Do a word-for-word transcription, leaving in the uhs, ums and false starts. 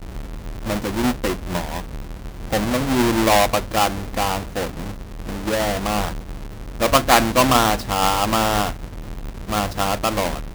มันจะยิ่งติดหมอผมต้องยืนรอประกันกลางฝนมันแย่มากแล้วประกันก็มาช้ามากมาช้าตลอด